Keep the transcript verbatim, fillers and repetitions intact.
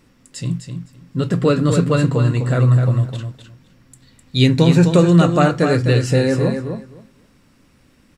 ¿sí? ¿Sí? No, te puede, no se pueden comunicar uno con otro. Y entonces, y entonces toda una parte desde el cerebro